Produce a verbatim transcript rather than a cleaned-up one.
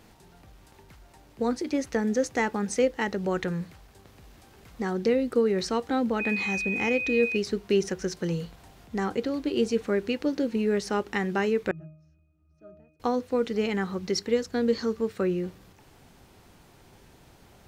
Once it is done, just tap on save at the bottom. Now there you go, your shop now button has been added to your Facebook page successfully. Now it will be easy for people to view your shop and buy your products. So that's all for today, and I hope this video is going to be helpful for you.